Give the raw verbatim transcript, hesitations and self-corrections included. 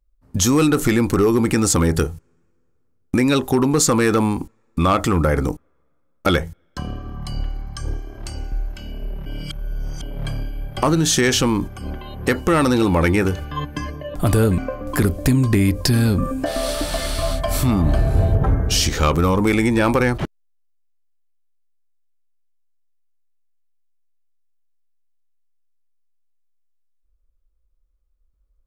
ജുവലിന്റെ film പുരോഗമിക്കുന്ന സമയത്ത് നിങ്ങൾ കുടുംബസമേതം നാട്ടിലുണ്ടായിരുന്നു അല്ലേ? അതിനുശേഷം എപ്പോഴാണ് നിങ്ങൾ മടങ്ങിയത്? അത് കൃത്യം ഡേറ്റ് ഷിഹാബിന് ഓർമ്മയില്ലെങ്കിൽ ഞാൻ പറയാം.